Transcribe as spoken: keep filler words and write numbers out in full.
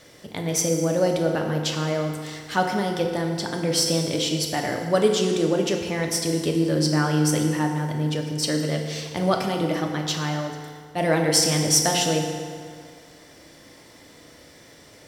and they say, what do I do about my child? How can I get them to understand issues better? What did you do? What did your parents do to give you those values that you have now that made you a conservative? And what can I do to help my child better understand, especially